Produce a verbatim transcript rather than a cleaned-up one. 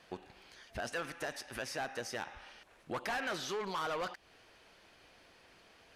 فأسلم في الساعة التاسعة. وكان الظلم على وجه